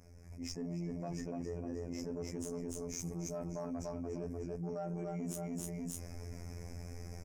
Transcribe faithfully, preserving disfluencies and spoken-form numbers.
İşte başka birileri, işte başka soruyorsunuz, bunlar böyle böyle, bunlar böyle yüz yüz yüz.